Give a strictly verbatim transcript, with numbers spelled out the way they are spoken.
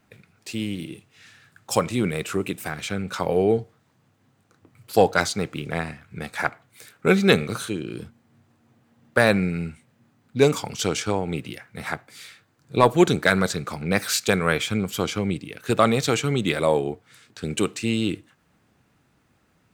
ที่คนที่อยู่ในธุรกิจแฟชั่นเขาโฟกัสในปีหน้านะครับเรื่องที่หนึ่งก็คือเป็นเรื่องของโซเชียลมีเดียนะครับเราพูดถึงการมาถึงของ next generation of social media คือตอนนี้โซเชียลมีเดียเราถึงจุดที่